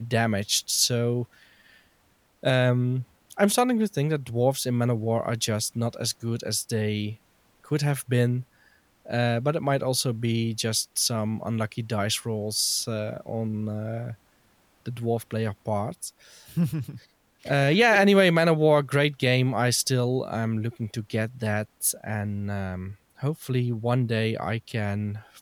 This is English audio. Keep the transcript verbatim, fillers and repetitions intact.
damaged. So um, I'm starting to think that dwarves in Man of War are just not as good as they could have been. Uh, but it might also be just some unlucky dice rolls uh, on uh, the dwarf player part. uh, yeah, anyway, Man of War, great game. I still am looking to get that. And um, hopefully one day I can